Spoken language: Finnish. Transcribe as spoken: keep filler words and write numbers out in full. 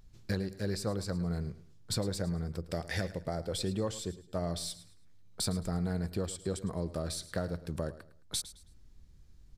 Eli, eli se oli semmoinen, se oli semmoinen tota, helppo päätös. Ja jos sitten taas sanotaan näin, että jos, jos me oltaisiin käytetty vaikka